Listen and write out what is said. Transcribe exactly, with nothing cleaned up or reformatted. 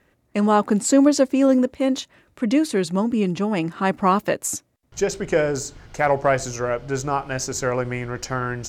And while consumers are feeling the pinch, producers won't be enjoying high profits. Just because cattle prices are up does not necessarily mean returns